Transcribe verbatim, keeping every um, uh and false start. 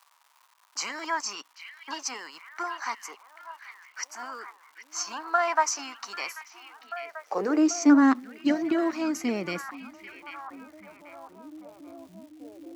じゅうよじにじゅういっぷん発普通新前橋行きです。この列車はよん両編成です。